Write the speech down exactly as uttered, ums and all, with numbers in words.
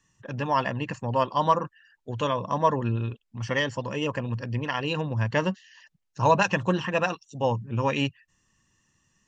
قدموا على امريكا في موضوع القمر، وطلعوا القمر والمشاريع الفضائيه وكانوا متقدمين عليهم وهكذا. فهو بقى كان كل حاجه بقى الاخبار اللي هو ايه،